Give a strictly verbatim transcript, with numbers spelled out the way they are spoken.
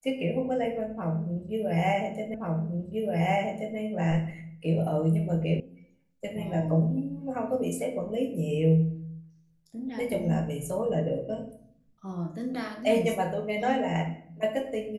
chứ kiểu không có lên văn phòng nhiều à, cho nên phòng nhiều à, cho nên là kiểu ừ nhưng mà kiểu cho nên là Ồ, cũng không có bị sếp quản lý nhiều, tính ra nói chung là cũng bị số là được á. ờ, tính ra cái Ê, này. nhưng mà tôi nghe Ừ. nói là marketing